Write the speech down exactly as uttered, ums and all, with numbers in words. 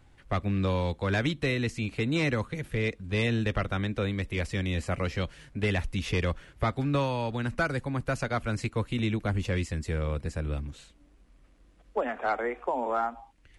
Facundo Colavite, él es ingeniero, jefe del Departamento de Investigación y Desarrollo del Astillero. Facundo, buenas tardes, ¿cómo estás? Acá Francisco Gil y Lucas Villavicencio, te saludamos. Buenas tardes, ¿cómo va?